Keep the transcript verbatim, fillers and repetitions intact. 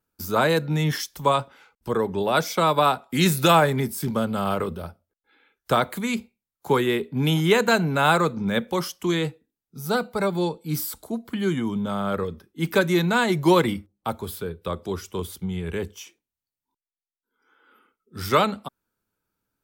zajedništva proglašava izdajnicima naroda. Takvi koje ni jedan narod ne poštuje, zapravo iskupljuju narod i kad je najgori, ako se takvo što smije reći. Jean